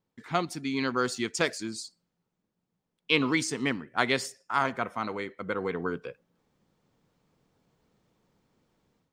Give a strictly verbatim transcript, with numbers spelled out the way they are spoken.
to come to the University of Texas in recent memory. I guess I got to find a way, a better way to word that.